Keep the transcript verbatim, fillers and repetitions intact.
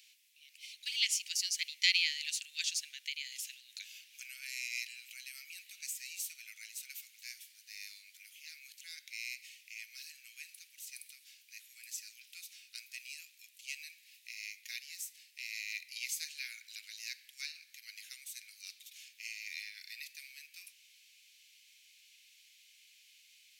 ¿Cuál es la situación sanitaria de los uruguayos en materia de salud bucal? Bueno, el relevamiento que se hizo, que lo realizó la Facultad de Odontología, muestra que eh, más del noventa por ciento de jóvenes y adultos han tenido o tienen eh, caries, eh, y esa es la, la realidad actual que manejamos en los datos. Eh, en este momento